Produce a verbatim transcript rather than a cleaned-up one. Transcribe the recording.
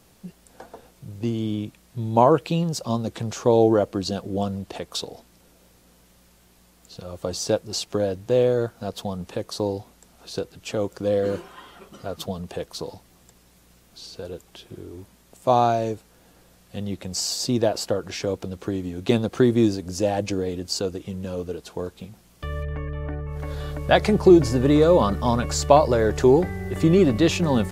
the markings on the control represent one pixel. So if I set the spread there, that's one pixel. If I set the choke there, that's one pixel. Set it to five, and you can see that start to show up in the preview. Again, the preview is exaggerated so that you know that it's working. That concludes the video on Onyx Spot Layer tool. If you need additional information,